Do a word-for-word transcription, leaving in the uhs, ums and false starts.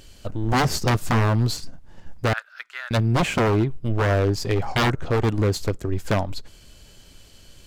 list of films that, again, initially was a hard-coded list of three films.